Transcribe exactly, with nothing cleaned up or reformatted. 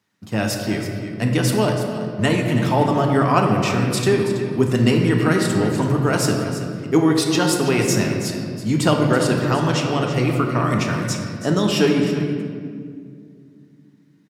CastQ. And guess what? Now you can call them on your auto insurance too, with the Name Your Price tool from Progressive. It works just the way it sounds. You tell Progressive how much you want to pay for car insurance, and they'll show you